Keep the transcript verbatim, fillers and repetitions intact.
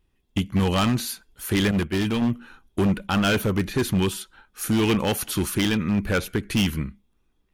Ignoranz, fehlende Bildung und Analphabetismus führen oft zu fehlenden Perspektiven.